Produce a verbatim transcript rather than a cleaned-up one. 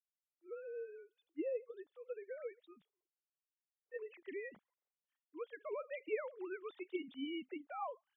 E aí, conexão, tá legal isso? Deixa eu crer. Você falou até que alguns você acredita e tal.